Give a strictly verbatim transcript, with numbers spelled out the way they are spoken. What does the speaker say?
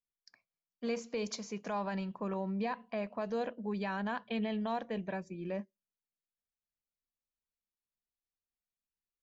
Le specie si trovano in Colombia, Ecuador, Guyana e nel nord del Brasile.